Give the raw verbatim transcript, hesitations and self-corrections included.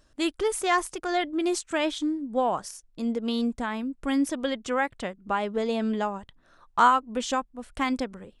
The ecclesiastical administration was, in the meantime, principally directed by William Laud, Archbishop of Canterbury.